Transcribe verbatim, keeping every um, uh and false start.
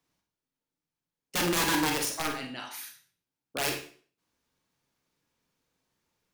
then maybe we just aren't enough, right?